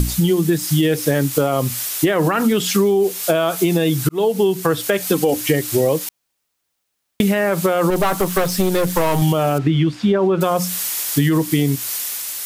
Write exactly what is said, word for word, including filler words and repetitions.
new this year, and um, yeah, run you through uh, in a global perspective object world. We have uh, Roberto Frassine from uh, the U C L with us, the European